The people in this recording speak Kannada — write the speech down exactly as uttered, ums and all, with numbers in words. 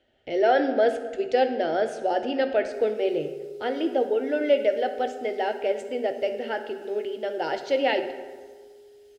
ಎಲಾನ್ ಮಸ್ಕ್ ಟ್ವಿಟರ್ನ ಸ್ವಾಧೀನಪಡಿಸ್ಕೊಂಡ್ಮೇಲೆ ಅಲ್ಲಿದ್ದ ಒಳ್ಳೊಳ್ಳೆ ಡೆವಲಪರ್ಸ್ನೆಲ್ಲ ಕೆಲಸದಿಂದ ತೆಗೆದು ಹಾಕಿದ್ದು ನೋಡಿ ನಂಗೆ ಆಶ್ಚರ್ಯ ಆಯಿತು.